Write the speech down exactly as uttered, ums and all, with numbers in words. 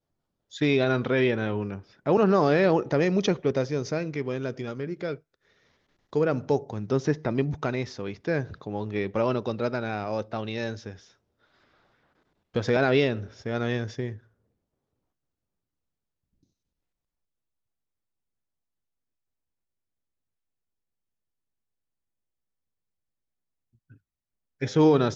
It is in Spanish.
Sí, ganan re bien algunos. Algunos no, ¿eh? Algu- También hay mucha explotación. Saben que pues, en Latinoamérica cobran poco, entonces también buscan eso, ¿viste? Como que por algo no contratan a estadounidenses. Pero se gana bien, se gana bien, sí. Es uno,